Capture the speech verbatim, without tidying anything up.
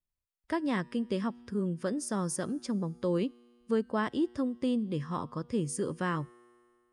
Các nhà kinh tế học thường vẫn dò dẫm trong bóng tối, với quá ít thông tin để họ có thể dựa vào.